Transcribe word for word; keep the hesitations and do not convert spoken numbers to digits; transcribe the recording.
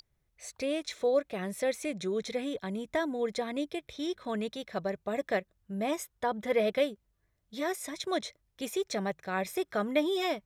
Stage four cancer से जूझ रही अनीता मूरजानी के ठीक होने की खबर पढ़कर मैं स्तब्ध रह गई। यह सचमुच किसी चमत्कार से कम नहीं है।